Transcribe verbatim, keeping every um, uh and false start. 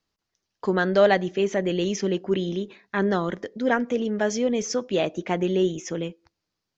Comandò la difesa delle isole Kurili a nord durante l'invasione sovietica delle isole.